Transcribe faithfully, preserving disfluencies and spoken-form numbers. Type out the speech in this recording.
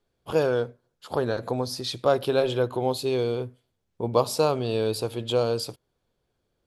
Après, euh, je crois qu'il a commencé, je sais pas à quel âge il a commencé euh, au Barça, mais euh, ça fait déjà, ça